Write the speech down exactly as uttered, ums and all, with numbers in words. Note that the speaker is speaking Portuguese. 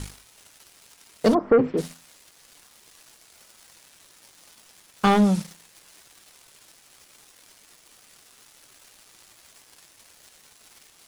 Eu não sei se... Ah,